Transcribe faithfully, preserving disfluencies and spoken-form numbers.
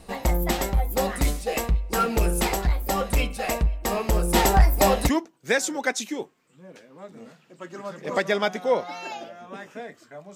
Τιουπ, δέσου μου κατσικιού. Επαγγελματικό.